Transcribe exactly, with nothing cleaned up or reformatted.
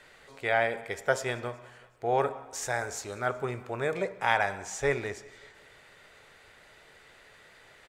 que, hay, que está haciendo por sancionar, por imponerle aranceles